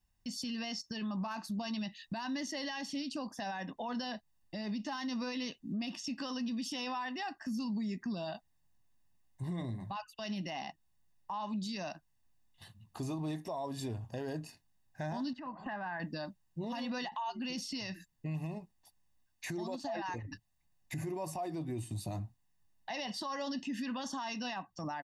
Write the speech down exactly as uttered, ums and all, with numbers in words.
Sylvester mı, Bugs Bunny mi? Ben mesela şeyi çok severdim. Orada e, bir tane böyle Meksikalı gibi şey vardı ya, kızıl bıyıklı. Hmm. Bugs Bunny'de. Avcı. Kızıl bıyıklı avcı. Evet. Onu çok severdim. Hmm. Hani böyle agresif. Hı hı. Onu severdim. Küfürbaz Haydo diyorsun sen. Evet, sonra onu Küfürbaz Haydo yaptılar.